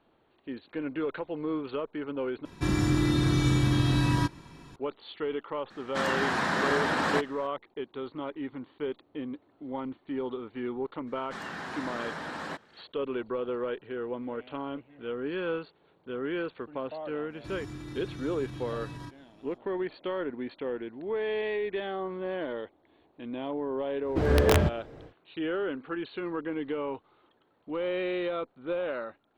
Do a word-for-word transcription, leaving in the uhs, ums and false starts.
He's going to do a couple moves up, even though he's not. What's straight across the valley? There's the big rock. It does not even fit in one field of view. We'll come back to my Studley brother right here one more time. There he is. There he is, for posterity's sake. It's really far. Look where we started. We started way down there. And now we're right over uh, here. And pretty soon we're going to go way up there.